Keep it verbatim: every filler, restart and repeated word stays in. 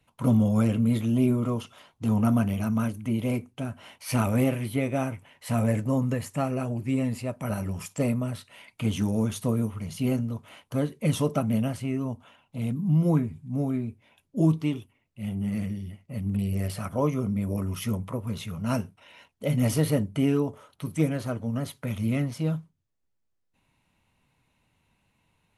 promover mis libros de una manera más directa, saber llegar, saber dónde está la audiencia para los temas que yo estoy ofreciendo. Entonces, eso también ha sido eh, muy, muy útil en el- en mi desarrollo, en mi evolución profesional. En ese sentido, ¿tú tienes alguna experiencia?